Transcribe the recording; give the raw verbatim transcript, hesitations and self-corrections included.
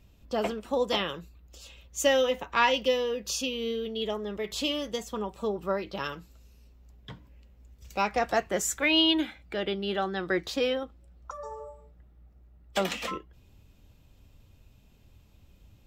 doesn't pull down. So if I go to needle number two, this one will pull right down. Back up at the screen, go to needle number two. Oh shoot.